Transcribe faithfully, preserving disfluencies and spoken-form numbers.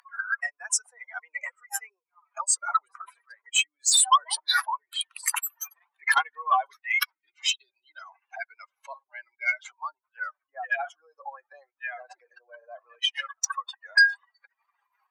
her, and that's the thing. I mean, everything else about her was perfect. I mean, she was smart, she was funny, she was the kind of girl I would date if she didn't, you know, happen to fuck random guys for money. Yeah, yeah, yeah. That's really the only thing yeah. that's getting in the way of that relationship. Fuck you guys.